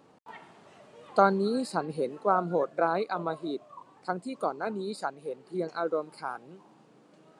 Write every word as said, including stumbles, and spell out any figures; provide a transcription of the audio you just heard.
ตอนนี้ฉันเห็นความโหดร้ายอำมหิต ทั้งที่ก่อนหน้านี้ฉันเห็นเพียงอารมณ์ขัน